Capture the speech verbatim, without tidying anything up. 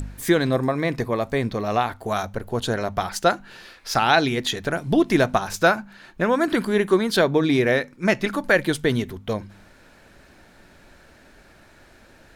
Azione normalmente con la pentola l'acqua per cuocere la pasta, sali eccetera, butti la pasta, nel momento in cui ricomincia a bollire metti il coperchio, spegni tutto.